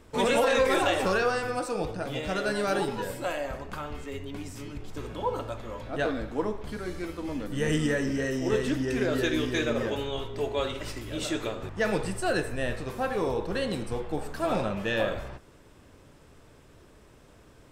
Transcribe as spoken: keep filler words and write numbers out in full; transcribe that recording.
それはやめましょう。もう体に悪いんで。さやもう完全に水抜きとかどうなんだ黒。あとねご、ろっキロいけると思うんだよね。いやいやいやいや。俺じゅっキロ痩せる予定だからこのとおかにしゅうかんで。いやもう実はですねちょっとファビオトレーニング続行不可能なんで。